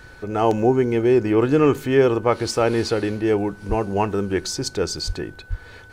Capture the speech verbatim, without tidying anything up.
Now moving away, the original fear the Pakistanis and India would not want them to exist as a state.